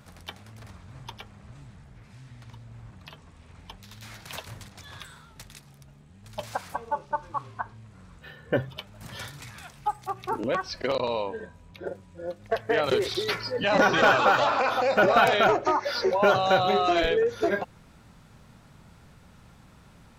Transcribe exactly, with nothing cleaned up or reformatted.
Let's go. Janusz, Janusz, why, why?